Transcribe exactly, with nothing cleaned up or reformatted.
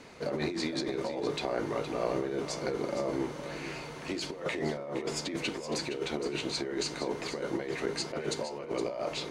I mean, he's using it all the time right now. I mean, it's, um, he's working uh, with Steve Jablonski on a television series called Threat Matrix, and it's all over that.